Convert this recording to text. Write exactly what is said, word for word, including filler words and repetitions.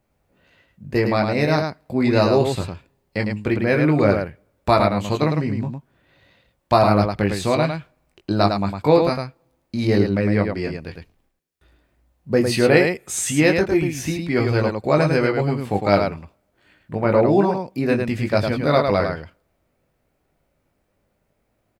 de manera cuidadosa, en primer lugar, para nosotros mismos, para las personas, las mascotas y el medio ambiente. Mencioné siete principios de los cuales debemos enfocarnos. Número uno, identificación de la plaga.